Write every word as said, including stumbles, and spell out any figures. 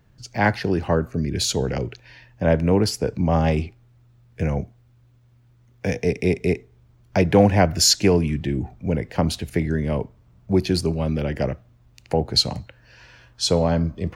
It's actually hard for me to sort out. And I've noticed that my, you know, it, it, it, I don't have the skill you do when it comes to figuring out which is the one that I got to focus on. So I'm